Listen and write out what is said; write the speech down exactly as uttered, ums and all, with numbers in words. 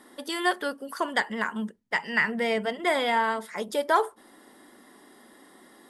chứ lớp tôi cũng không đặt nặng đặt nặng về vấn đề à, phải chơi tốt.